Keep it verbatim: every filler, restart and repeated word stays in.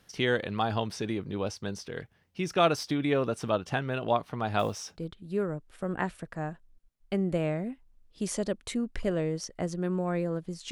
here in my home city of New Westminster. He's got a studio that's about a ten minute walk from my house. Did Europe from Africa. And there, he set up two pillars as a memorial of his